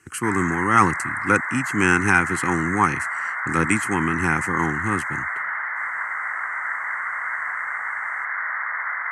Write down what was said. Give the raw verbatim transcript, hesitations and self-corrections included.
Sexual immorality. Let each man have his own wife, and let each woman have her own husband.